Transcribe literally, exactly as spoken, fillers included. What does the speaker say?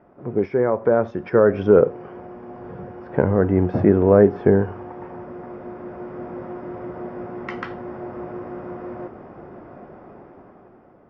I'm going to show you how fast it charges up. It's kind of hard to even see the lights here.